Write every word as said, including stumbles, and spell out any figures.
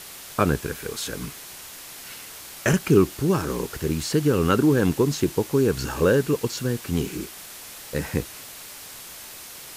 A netrefil jsem. Hercule Poirot, který seděl na druhém konci pokoje, vzhlédl od své knihy.